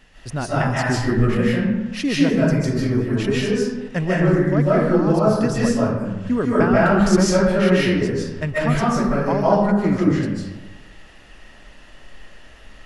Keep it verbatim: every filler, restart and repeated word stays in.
does not ask your permission. She has nothing to do with your wishes, and whether you like her laws or dislike them, you are bound to accept her as she is, and consequently all her conclusions.